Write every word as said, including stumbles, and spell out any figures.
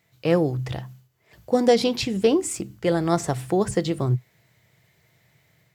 é outra. Quando a gente vence pela nossa força de vontade,